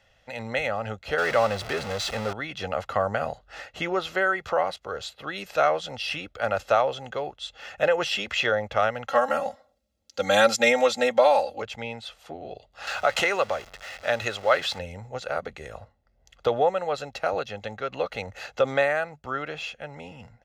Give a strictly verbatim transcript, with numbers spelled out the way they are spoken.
in Maon who carried on his business in the region of Carmel. He was very prosperous, three thousand sheep and a thousand goats, and it was sheep shearing time in Carmel. The man's name was Nabal, which means fool, a Calebite, and his wife's name was Abigail. The woman was intelligent and good-looking, the man brutish and mean.